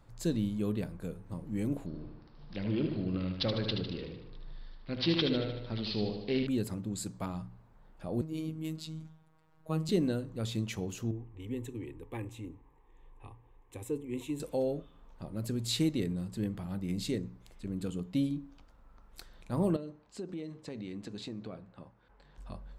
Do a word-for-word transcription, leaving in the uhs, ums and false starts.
这里有两个哦圆弧，两个圆弧呢交在这个点。那接着呢，他就说 A B 的长度是八。好，问一面积，关键呢要先求出里面这个圆的半径。好，假设圆心是 O， 好，那这边切点呢，这边把它连线，这边叫做 D。然后呢，这边再连这个线段，好，好，